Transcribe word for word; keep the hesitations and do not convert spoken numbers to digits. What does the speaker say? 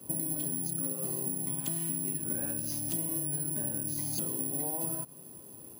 winds blow. It rests in a nest so warm.